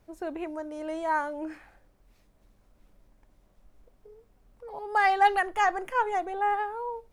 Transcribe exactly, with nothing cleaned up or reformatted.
หนังสือพิมพ์วันนี้หรือยังโอ้ไม่เรื่องนั้นกลายเป็นข่าวใหญ่ไปแล้ว